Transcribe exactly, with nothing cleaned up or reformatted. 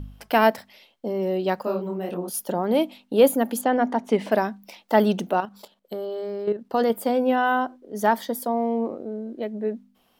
kadr jako numeru strony jest napisana ta cyfra, ta liczba. Polecenia zawsze są jakby